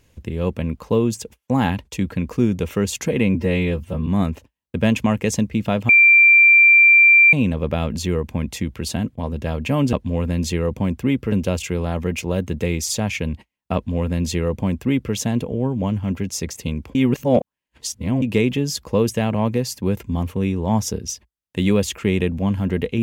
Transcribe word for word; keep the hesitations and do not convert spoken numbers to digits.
The open closed flat to conclude the first trading day of the month. The benchmark S and P five hundred gain of about zero point two percent, while the Dow Jones up more than zero point three percent. Industrial average led the day's session, up more than zero point three percent or one hundred sixteen points. Gauges closed out August with monthly losses. The U S created one hundred eighty